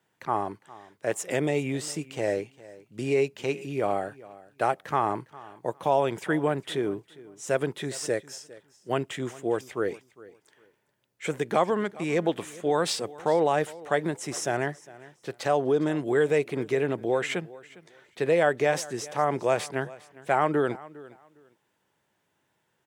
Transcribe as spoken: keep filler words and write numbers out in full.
com. That's M A U C K B A K E R dot com, or calling three one two, seven two six, one two four three. Should the government be able to force a pro-life pregnancy center to tell women where they can get an abortion? Today our guest is Tom Glessner, founder and